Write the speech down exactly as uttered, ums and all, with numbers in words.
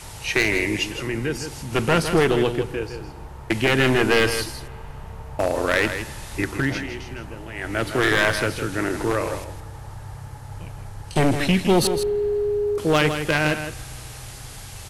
changed. I mean, this, the best way to look at this is to get into this, all right, the appreciation of the land. That's where your assets are going to grow. Can people like that